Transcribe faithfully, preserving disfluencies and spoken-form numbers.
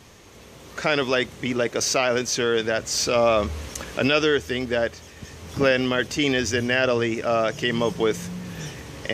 kind of like be like a silencer. That's uh, another thing that Glenn Martinez and Natalie uh, came up with.